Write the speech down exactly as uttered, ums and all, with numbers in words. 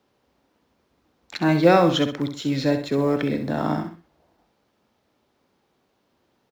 А я уже пути затерли, да.